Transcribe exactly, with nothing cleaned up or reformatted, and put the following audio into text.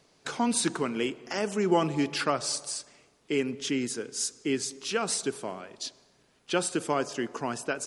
Consequently, everyone who trusts in Jesus is justified. Justified through Christ. That's